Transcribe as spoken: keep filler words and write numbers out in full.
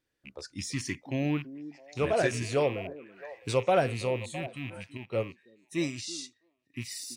Parce qu'ici, c'est cool. Ils n'ont pas la vision, man. Ils n'ont pas la vision du tout, du tout. Comme, tu sais,